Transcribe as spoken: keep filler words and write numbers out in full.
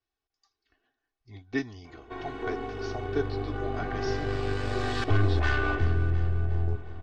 Il dénigre, tempête, s'entête de mots agressifs, et refuse de se taire.